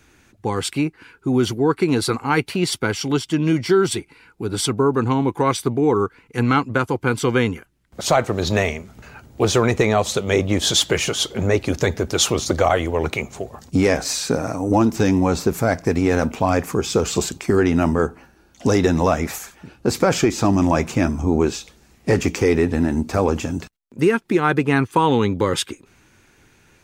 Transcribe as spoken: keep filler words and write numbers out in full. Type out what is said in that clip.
Barsky, who was working as an I T specialist in New Jersey with a suburban home across the border in Mount Bethel, Pennsylvania. Aside from his name, was there anything else that made you suspicious and make you think that this was the guy you were looking for? Yes. Uh, one thing was the fact that he had applied for a Social Security number late in life, especially someone like him who was educated and intelligent. The F B I began following Barsky.